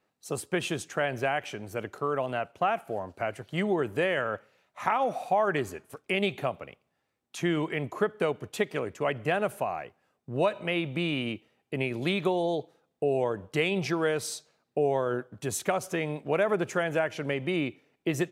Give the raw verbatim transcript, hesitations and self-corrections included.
suspicious transactions that occurred on that platform. Patrick, you were there. How hard is it for any company to, in crypto particularly, to identify what may be an illegal or dangerous or disgusting, whatever the transaction may be? Is it